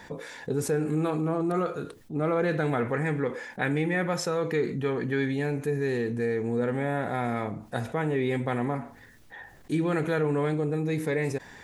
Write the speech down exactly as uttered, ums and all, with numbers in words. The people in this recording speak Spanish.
Entonces, no, no, no lo, no lo vería tan mal. Por ejemplo, a mí me ha pasado que yo, yo vivía antes de, de mudarme a, a- a España, vivía en Panamá. Y bueno, claro, uno va encontrando diferencias.